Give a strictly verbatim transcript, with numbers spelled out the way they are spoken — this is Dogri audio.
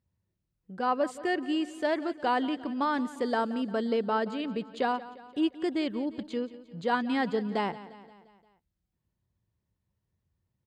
गावस्कर गी सर्वकालिक म्हान सलामी बल्लेबाजें बिच्चा इक दे रूप च जानेआ जंदा ऐ।